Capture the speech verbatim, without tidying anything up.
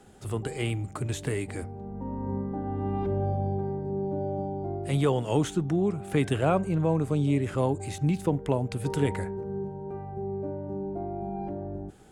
van de Eem kunnen steken. En Johan Oosterboer, veteraan-inwoner van Jericho, is niet van plan te vertrekken.